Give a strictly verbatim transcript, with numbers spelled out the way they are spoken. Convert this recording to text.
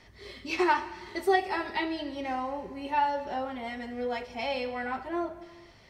Yeah, it's like, um, I mean, you know, we have O and M and we're like, hey, we're not gonna,